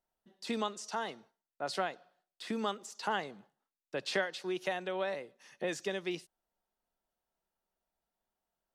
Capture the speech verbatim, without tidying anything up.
two months' time. That's right. Two months' time. The church weekend away is going to be